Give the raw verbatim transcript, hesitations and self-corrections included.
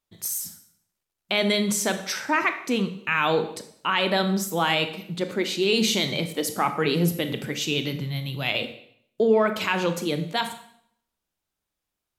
And then subtracting out items like depreciation if this property has been depreciated in any way, or casualty and theft